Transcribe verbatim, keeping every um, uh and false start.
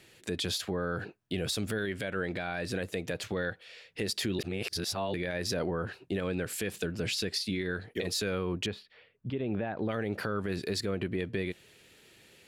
that just were, you know, some very veteran guys. And I think that's where his two is all the guys that were, you know, in their fifth or their sixth year. Yep. And so just getting that learning curve is, is going to be a big